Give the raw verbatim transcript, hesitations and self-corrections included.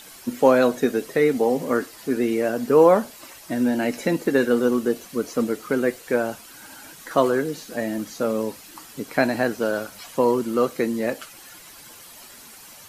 foil to the table or to the uh, door, and then I tinted it a little bit with some acrylic uh, colors, and so it kind of has a faux look, and yet